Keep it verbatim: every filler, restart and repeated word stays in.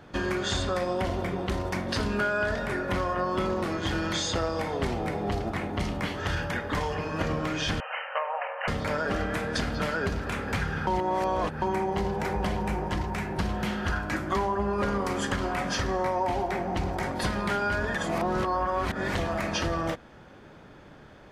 So tonight you're gonna lose your soul. You're gonna lose your soul tonight, tonight. Oh, oh. You're gonna lose control tonight. You're gonna be control.